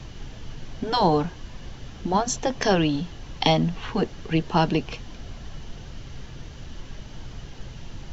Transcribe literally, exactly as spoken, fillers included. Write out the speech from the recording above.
Knorr, Monster Curry, and Food Republic.